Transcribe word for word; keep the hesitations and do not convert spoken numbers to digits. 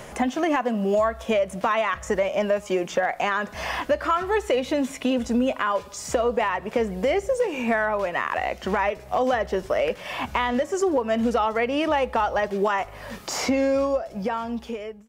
potentially having more kids by accident in the future. And the conversation skeeved me out so bad because this is a heroin addict, right? Allegedly. And this is a woman who's already like got like what, two young kids.